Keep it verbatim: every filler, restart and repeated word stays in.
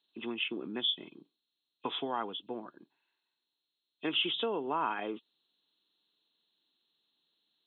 when she went missing before I was born. And if she's still alive,